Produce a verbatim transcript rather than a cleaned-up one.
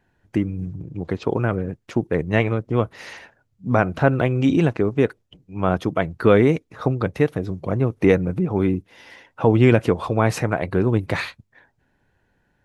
tìm một cái chỗ nào để chụp để nhanh thôi. Nhưng mà bản thân anh nghĩ là cái việc mà chụp ảnh cưới ấy, không cần thiết phải dùng quá nhiều tiền, bởi vì hồi hầu như là kiểu không ai xem lại ảnh cưới của mình cả.